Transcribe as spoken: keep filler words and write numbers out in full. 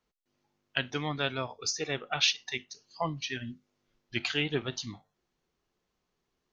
Elle demande alors au célèbre architecte Frank Gehry de créer le bâtiment.